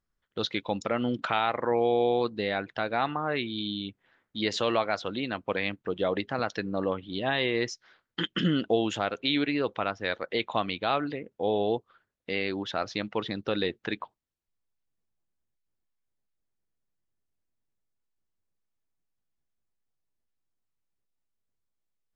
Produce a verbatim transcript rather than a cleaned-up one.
los que compran un carro de alta gama y, y es solo a gasolina, por ejemplo. Ya ahorita la tecnología es o usar híbrido para ser ecoamigable o eh, usar cien por ciento eléctrico.